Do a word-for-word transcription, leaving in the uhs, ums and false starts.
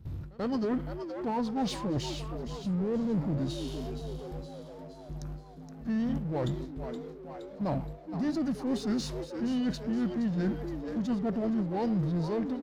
আমাদের পাঁচ মাস force normal police P Y. Now, these are the forces P X P A P Z, which has got only one result